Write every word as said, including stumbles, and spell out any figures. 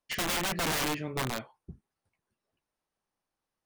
Chevalier de la Légion d'honneur.